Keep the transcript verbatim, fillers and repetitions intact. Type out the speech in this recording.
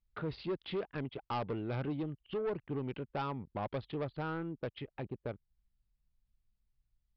خٲصیت چھِ امچہِ آبہٕ لہرٕ یِم ژور کلومیٹر تام واپس چھِ وسان تتھ چھِ اکہِ طرفہٕ